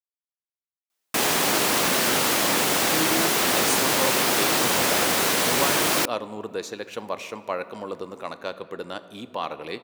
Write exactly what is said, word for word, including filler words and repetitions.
മൂവായിരത്തി അറുന്നൂറ് ദശലക്ഷം വർഷം പഴക്കമുള്ളതെന്ന് കണക്കാക്കപ്പെടുന്ന ഈ പാറകളെ